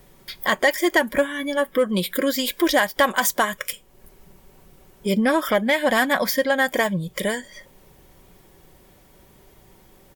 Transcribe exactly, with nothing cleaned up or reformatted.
A tak se tam proháněla v bludných kruzích pořád tam a zpátky. Jednoho chladného rána usedla na travní trh